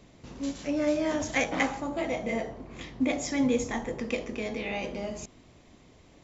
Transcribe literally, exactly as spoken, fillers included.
Yeah, yes. I, I forgot that the that's when they started to get together, right? The